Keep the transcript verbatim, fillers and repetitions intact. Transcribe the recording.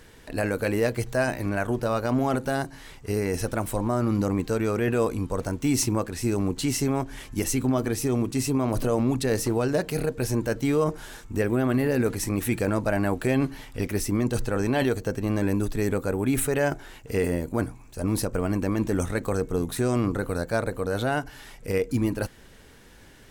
La localidad que está en la ruta Vaca Muerta eh, se ha transformado en un dormitorio obrero importantísimo, ha crecido muchísimo, y así como ha crecido muchísimo ha mostrado mucha desigualdad, que es representativo de alguna manera de lo que significa, ¿no?, para Neuquén el crecimiento extraordinario que está teniendo en la industria hidrocarburífera. Eh, bueno, se anuncia permanentemente los récords de producción, récord de acá, récord de allá, eh, y mientras